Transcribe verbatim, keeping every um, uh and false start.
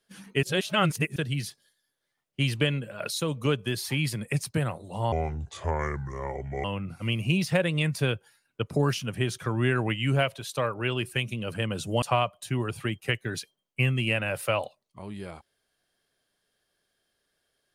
It's as Sean said that he's he's been uh, so good this season. It's been a long time now, Mo. I mean, he's heading into the portion of his career where you have to start really thinking of him as one top two or three kickers in the N F L. Oh, yeah.